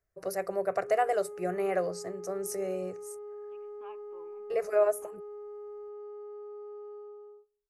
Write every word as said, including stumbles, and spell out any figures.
O sea, como que aparte era de los pioneros, entonces Exacto. le fue bastante